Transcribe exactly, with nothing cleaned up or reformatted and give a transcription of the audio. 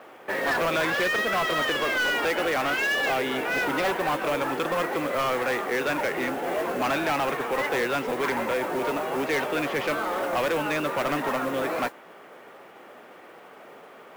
മാത്രമല്ല ഈ ക്ഷേത്രത്തിന് മാത്രം മറ്റൊരു പ്രത്യേകതയാണ്, ഈ കുഞ്ഞുങ്ങൾക്ക് മാത്രമല്ല മുതിർന്നവർക്കും ഇവിടെ എഴുതാൻ കഴിയും. മണലിലാണ് അവർക്ക് പുറത്ത് എഴുതാൻ സൗകര്യമുണ്ട്. പൂജ പൂജ എടുത്തതിന് ശേഷം അവർ ഒന്നേന്ന് പഠനം തുടങ്ങുന്നത്